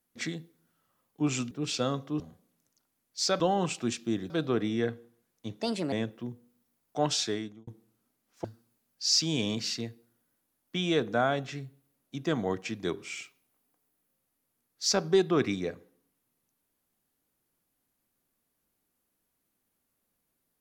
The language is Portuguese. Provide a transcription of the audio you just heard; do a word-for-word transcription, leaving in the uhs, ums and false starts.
os do santo, dons do Espírito, sabedoria, entendimento, conselho, ciência, piedade e temor de Deus. Sabedoria.